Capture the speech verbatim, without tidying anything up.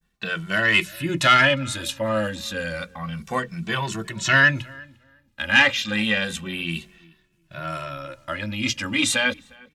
Uh, very few times as far as uh, on important bills were concerned. And actually, as we uh, are in the Easter recess,